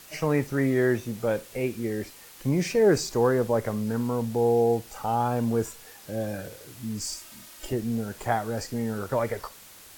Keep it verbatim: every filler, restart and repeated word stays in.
Only three years, but eight years. Can you share a story of like a memorable time with uh, these kitten or cat rescuing, or like a